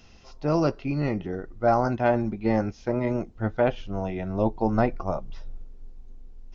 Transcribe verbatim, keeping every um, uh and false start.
Still a teenager, Valentine began singing professionally in local nightclubs.